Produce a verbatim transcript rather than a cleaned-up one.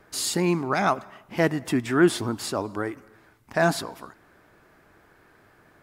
same route, headed to Jerusalem to celebrate Passover.